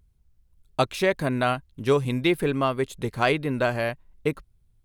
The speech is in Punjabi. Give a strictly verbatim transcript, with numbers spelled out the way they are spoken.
ਅਕਸ਼ੈ ਖੰਨਾ, ਜੋ ਹਿੰਦੀ ਫਿਲਮਾਂ ਵਿੱਚ ਦਿਖਾਈ ਦਿੰਦਾ ਹੈ, ਇੱਕ